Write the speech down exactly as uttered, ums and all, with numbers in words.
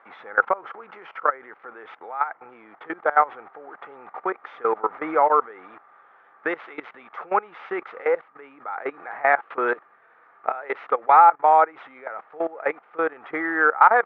Center. Folks, we just traded for this light new two thousand fourteen Quicksilver V R V. This is the twenty-six F B by eight and a half foot. Uh, it's the wide body, so you got a full eight foot interior. I have